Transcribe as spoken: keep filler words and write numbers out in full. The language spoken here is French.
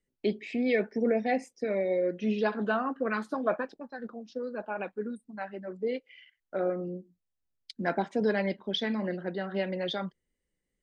Et puis, euh, pour le reste euh, du jardin, pour l'instant, on va pas trop faire grand-chose à part la pelouse qu'on a rénovée. Euh, mais à partir de l'année prochaine, on aimerait bien réaménager un